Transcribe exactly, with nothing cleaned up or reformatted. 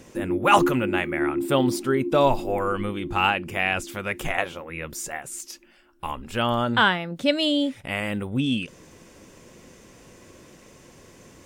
And welcome to Nightmare on Film Street, the horror movie podcast for the casually obsessed. I'm John. I'm Kimmy. And we